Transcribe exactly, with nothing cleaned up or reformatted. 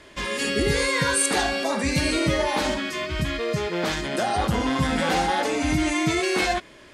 Io scappo via da